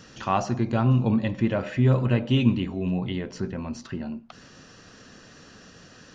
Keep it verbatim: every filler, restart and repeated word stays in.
Straße gegangen, um entweder für oder gegen die Homo-Ehe zu demonstrieren.